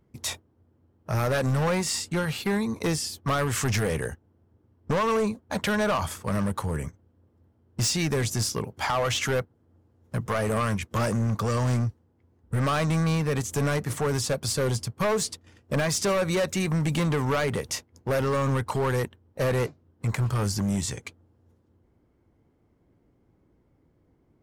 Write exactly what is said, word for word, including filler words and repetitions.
Uh, that noise you're hearing is my refrigerator. Normally, I turn it off when I'm recording. You see, there's this little power strip, a bright orange button glowing, reminding me that it's the night before this episode is to post, and I still have yet to even begin to write it, let alone record it, edit, and compose the music.